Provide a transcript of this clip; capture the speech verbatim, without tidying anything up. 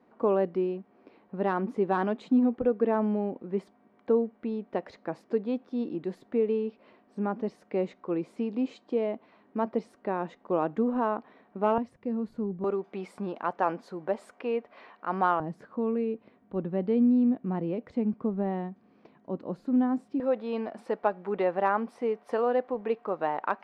koledy. V rámci vánočního programu vystoupí takřka sto dětí i dospělých z mateřské školy Sídliště, mateřská škola Duha, valašského souboru písní a tanců Beskyd a Malé scholy pod vedením Marie Křenkové. Od osmnácti hodin se pak bude v rámci celorepublikové akce